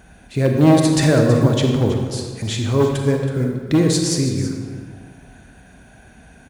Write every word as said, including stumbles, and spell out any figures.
She had news to tell of much importance, and she hoped that her dear Cecilia